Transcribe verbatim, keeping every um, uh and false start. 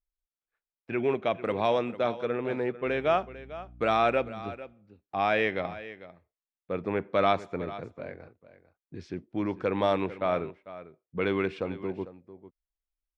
त्रिगुण का प्रभाव अंतःकरण में नहीं पड़ेगा, प्रारब्ध आएगा पर तुम्हें परास्त नहीं कर पाएगा। जैसे पूर्व कर्मानुसार बड़े बड़े संतों को